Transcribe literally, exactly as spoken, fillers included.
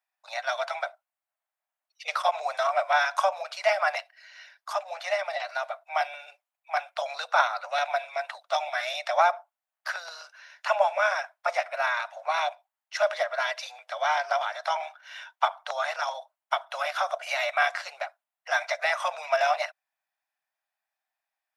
อย่างเงี้ยเราก็ต้องแบบเช็คข้อมูลเนาะแบบว่าข้อมูลที่ได้มาเนี่ยข้อมูลที่ได้มาเนี่ยเราแบบมันมันตรงหรือเปล่าหรือว่ามันมันถูกต้องไหมแต่ว่าคือถ้ามองว่าประหยัดเวลาผมว่าช่วยประหยัดเวลาจริงแต่ว่าเราอาจจะต้องปรับตัวให้เราปรับตัวให้เข้ากับ เอ ไอ มากขึ้นแบบหลังจากได้ข้อมูลมาแล้วเนี่ย